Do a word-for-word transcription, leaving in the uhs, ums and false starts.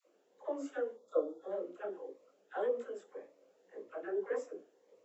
Confiance Temple, Temple, Ellington Square, and Pendant Crescent.